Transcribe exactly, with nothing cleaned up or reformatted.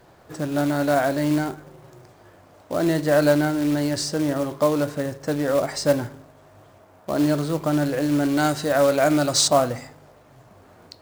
لنا لا علينا، وأن يجعلنا ممن يستمع القول فيتبع أحسنه، وأن يرزقنا العلم النافع والعمل الصالح.